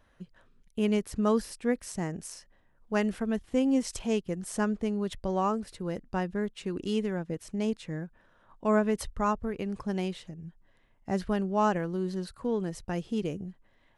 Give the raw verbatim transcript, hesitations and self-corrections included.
in its most strict sense, when from a thing is taken something which belongs to it by virtue either of its nature or of its proper inclination, as when water loses coolness by heating,